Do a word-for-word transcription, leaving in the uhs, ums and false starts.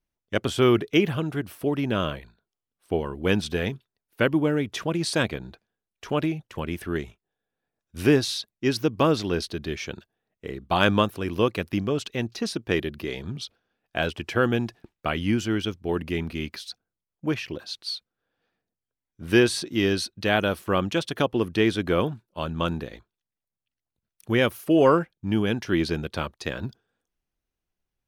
Episode eight hundred forty-nine for Wednesday, February twenty-second, twenty twenty-three. This is the Buzz List edition, a bi-monthly look at the most anticipated games as determined by users of BoardGameGeek's wish lists. This is data from just a couple of days ago on Monday. We have four new entries in the top ten.